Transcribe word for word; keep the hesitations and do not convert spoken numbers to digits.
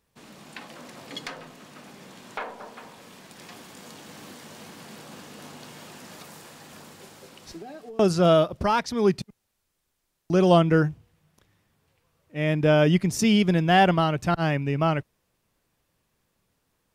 So that was uh, approximately two, little under, and uh, you can see even in that amount of time the amount of